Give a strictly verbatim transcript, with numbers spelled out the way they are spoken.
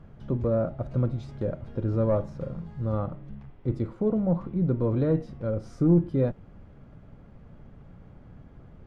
чтобы автоматически авторизоваться на этих форумах и добавлять ссылки